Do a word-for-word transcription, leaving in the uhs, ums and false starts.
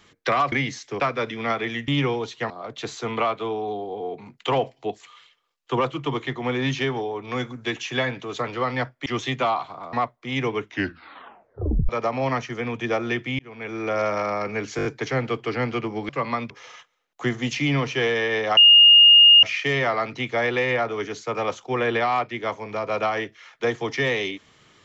tra l'altro Cristo, stata di una religione, si chiama, ci è sembrato troppo, soprattutto perché, come le dicevo, noi del Cilento, San Giovanni a Piro, ma a Piro perché da monaci venuti dall'Epiro nel, nel settecento ottocento dopo Cristo, qui vicino c'è Ascea, l'antica Elea, dove c'è stata la scuola eleatica fondata dai, dai Focei.